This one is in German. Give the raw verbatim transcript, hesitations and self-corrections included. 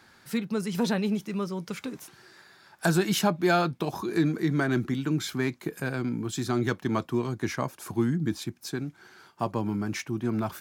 fühlt man sich wahrscheinlich nicht immer so unterstützt. Also ich habe ja doch in, in meinem Bildungsweg, ähm, muss ich sagen, ich habe die Matura geschafft, früh mit siebzehn, habe aber mein Studium nach